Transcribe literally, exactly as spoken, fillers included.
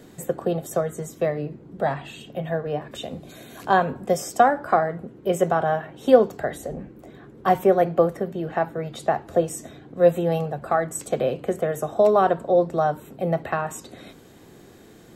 The Queen of Swords is very brash in her reaction. Um, the Star card is about a healed person. I feel like both of you have reached that place reviewing the cards today, because there's a whole lot of old love in the past.